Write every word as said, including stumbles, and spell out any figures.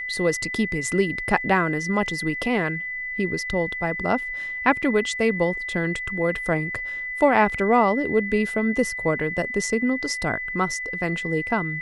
so as to keep his lead cut down as much as we can," he was told by Bluff, after which they both turned toward Frank, for after all it would be from this quarter that the signal to start must eventually come.